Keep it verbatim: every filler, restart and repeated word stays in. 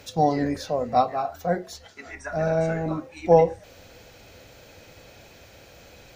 this morning. Sorry about that, folks. Um, but